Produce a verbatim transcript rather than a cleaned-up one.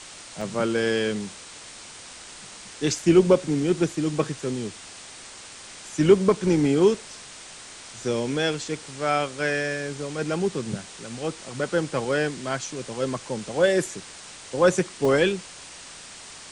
אבל יש סילוק בפנימיות וסילוק בחיצוניות. סילוק בפנימיות, זה אומר שכבר זה עומד למות עוד מעט. למרות, הרבה פעמים אתה רואה משהו, אתה רואה מקום, אתה רואה עסק. אתה רואה עסק פועל,